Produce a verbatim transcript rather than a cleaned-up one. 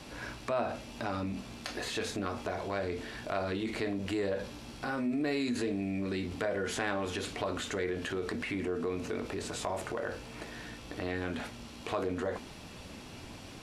but um, it's just not that way. Uh, you can get amazingly better sounds just plugged straight into a computer going through a piece of software and plug in direct